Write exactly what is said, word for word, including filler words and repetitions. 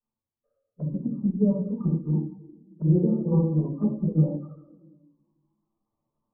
La petite rivière Toukoto se déverse d'environ trente kilomètres.